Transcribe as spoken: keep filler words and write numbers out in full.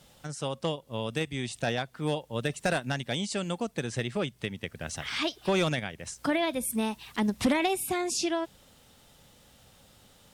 感想とデビューした役をできたら何か印象に残っているセリフを言ってみてください。はい、こういうお願いです。これはですね、あのプラレス三四郎